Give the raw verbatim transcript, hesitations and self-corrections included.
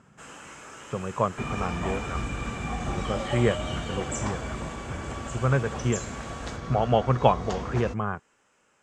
สมัยก่อนติดพนันเยอะครับแล้วก็เครียดจะลงเครียดคิดว่าน่าจะเครียดหมอหมอคนก่อนบอกเครียดมาก